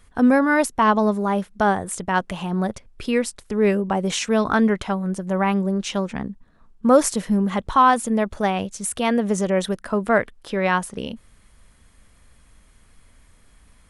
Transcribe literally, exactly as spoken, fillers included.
A murmurous babble of life buzzed about the hamlet, pierced through by the shrill undertones of the wrangling children, most of whom had paused in their play to scan the visitors with covert curiosity.